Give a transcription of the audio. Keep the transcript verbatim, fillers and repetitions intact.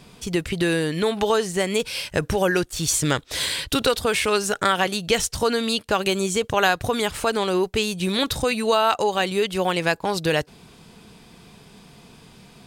depuis de nombreuses années pour l'autisme. Tout autre chose, un rallye gastronomique organisé pour la première fois dans le haut pays du Montreuillois aura lieu durant les vacances de la